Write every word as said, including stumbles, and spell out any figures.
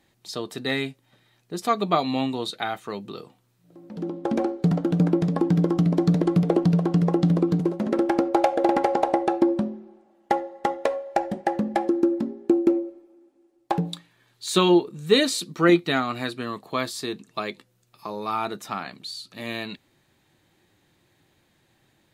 So today, let's talk about Mongol's Afro Blue. So this breakdown has been requested like a lot of times, and